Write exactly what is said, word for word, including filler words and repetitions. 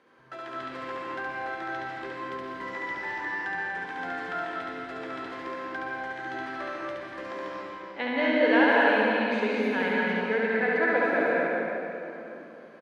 And then the last thing you should sign is your cartographer.